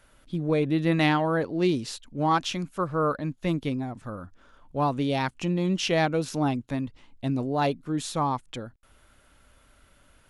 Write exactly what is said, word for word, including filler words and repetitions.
He waited an hour at least, watching for her and thinking of her, while the afternoon shadows lengthened and the light grew softer.